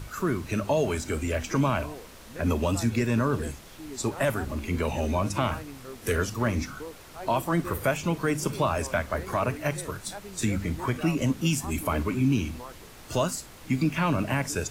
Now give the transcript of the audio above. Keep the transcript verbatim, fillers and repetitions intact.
Crew can always go the extra mile, and the ones who get in early, so everyone can go home on time. There's Grainger, offering professional-grade supplies backed by product experts, so you can quickly and easily find what you need. Plus, you can count on access